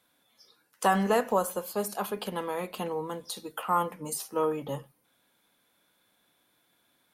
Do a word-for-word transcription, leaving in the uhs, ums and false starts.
Dunlap was the first African American woman to be crowned Miss Florida.